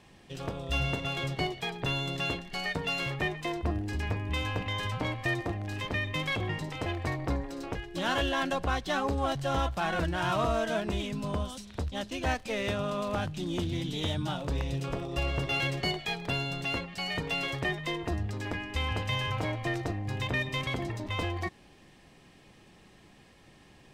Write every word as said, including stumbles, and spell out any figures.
Nyarlando pacha uoto paro na oro ni mos nyathiga keyo akinyililie mawero